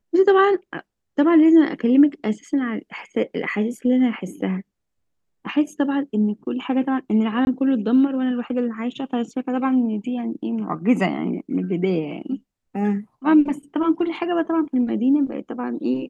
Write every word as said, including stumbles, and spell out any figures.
بصي طبعا، طبعا لازم اكلمك اساسا على الإحسا- الاحاسيس اللي انا هحسها. احس طبعا ان كل حاجه، طبعا ان العالم كله اتدمر وانا الوحيده اللي عايشه، فشايفه طبعا ان دي يعني ايه معجزه يعني من البدايه يعني. مم. طبعا بس طبعا كل حاجه بقى طبعا في المدينه بقت طبعا ايه